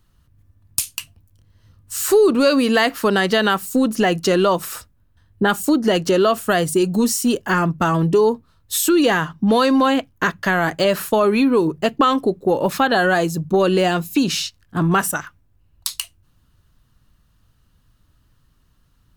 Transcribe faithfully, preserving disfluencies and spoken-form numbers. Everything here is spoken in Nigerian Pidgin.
Food wey we like for Naija na food like jollof, na food like jollof rice, egusi and poundo, suya, moi-moi, akara, efo riro, ekpankukwo, ofada rice, bole and fish, and masa.